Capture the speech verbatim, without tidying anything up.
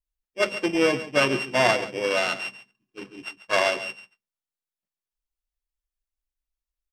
What's the world's greatest lie? Or uh, completely surprised.